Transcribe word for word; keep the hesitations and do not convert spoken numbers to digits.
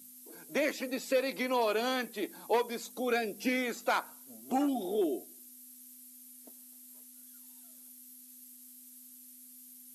Deixe de ser ignorante, obscurantista, burro.